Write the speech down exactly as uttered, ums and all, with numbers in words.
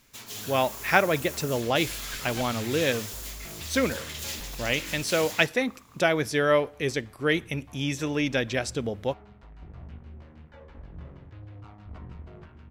well, how do I get to the life I want to live sooner, right? And so I think Die With Zero is a great and easily digestible book.